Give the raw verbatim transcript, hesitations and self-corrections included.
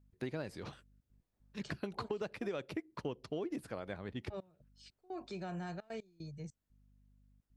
対行かないですよ。観光だけでは結構遠いですからね、アメリカ。飛行機が長いです